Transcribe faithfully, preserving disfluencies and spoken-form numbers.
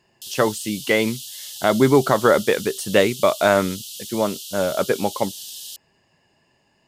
Chelsea game. Uh, we will cover it a bit of it today, but um, if you want uh, a bit more comp